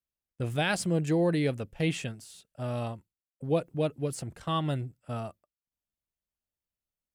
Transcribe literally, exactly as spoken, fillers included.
the vast majority of the patients, uh, what what what some common uh,